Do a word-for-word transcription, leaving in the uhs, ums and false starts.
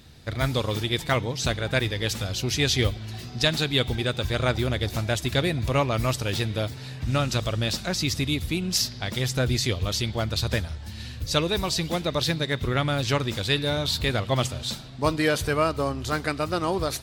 Fernando Rodríguez Calvo, secretari d'aquesta associació, ja ens havia convidat a fer ràdio en aquest fantàstic event, però la nostra agenda no ens ha permès assistir-hi fins a aquesta edició, la cinquanta-setena. Saludem el cinquanta per cent d'aquest programa, Jordi Caselles. Què tal, com estàs? Bon dia, Esteve. Doncs encantat de nou d'estar